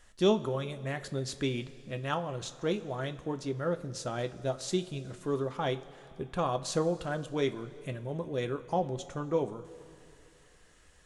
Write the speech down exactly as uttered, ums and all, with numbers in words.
Still going at maximum speed, and now on a straight line towards the American side without seeking a further height, the Taube several times wavered and a moment later almost turned over.